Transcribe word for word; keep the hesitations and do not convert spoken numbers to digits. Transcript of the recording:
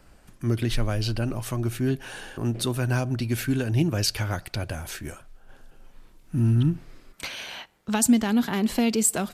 möglicherweise dann auch von Gefühlen. Und insofern haben die Gefühle einen Hinweischarakter dafür. Mhm. Was mir da noch einfällt, ist auch